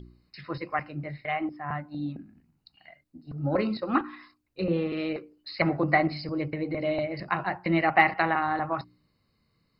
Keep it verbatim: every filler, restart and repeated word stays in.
ci fosse qualche interferenza di, eh, di rumori, insomma, e siamo contenti se volete vedere, a, a tenere aperta la, la vostra